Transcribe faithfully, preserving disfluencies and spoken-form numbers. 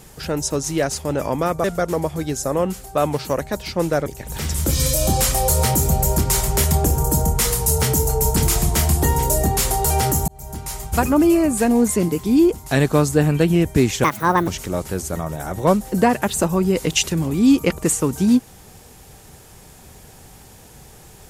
روشنسازی اذهان عامه به برنامه‌های زنان و مشارکتشان در می‌گردد. برنامه زن و زندگی انعکاس دهنده پیشرفت‌ها و مشکلات زنان افغان در عرصه‌های اجتماعی، اقتصادی